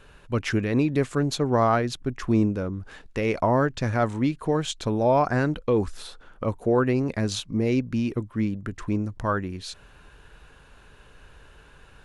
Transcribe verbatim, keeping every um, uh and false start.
But should any difference arise between them, they are to have recourse to law and oaths, according as may be agreed between the parties.